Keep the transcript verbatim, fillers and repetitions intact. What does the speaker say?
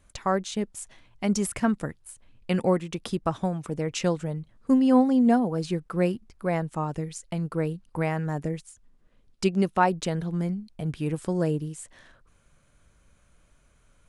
hardships, and discomforts in order to keep a home for their children, whom you only know as your great-grandfathers and great-grandmothers, dignified gentlemen and beautiful ladies